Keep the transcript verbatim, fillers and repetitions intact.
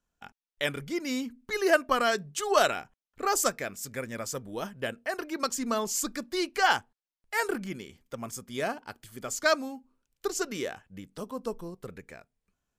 Energini, pilihan para juara. Rasakan segarnya rasa buah dan energi maksimal seketika. Energini, teman setia aktivitas kamu. Tersedia di toko-toko terdekat.